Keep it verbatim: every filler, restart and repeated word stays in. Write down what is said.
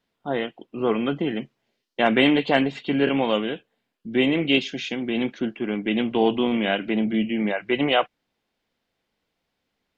Hayır, zorunda değilim. Yani benim de kendi fikirlerim olabilir. Benim geçmişim, benim kültürüm, benim doğduğum yer, benim büyüdüğüm yer, benim yap